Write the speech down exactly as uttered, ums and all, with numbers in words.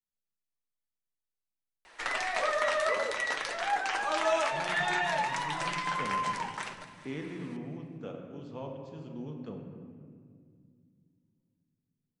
Ele luta, os hobbits lutam.